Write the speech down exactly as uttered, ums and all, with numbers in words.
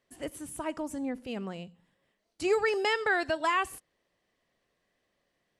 It's the cycles in your family. Do you remember the last